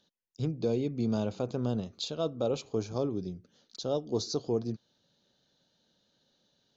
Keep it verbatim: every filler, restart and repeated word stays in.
این دایی بی معرفت منه. چقدر براش خوشحال بودیم، چقدر قصه خوردیم.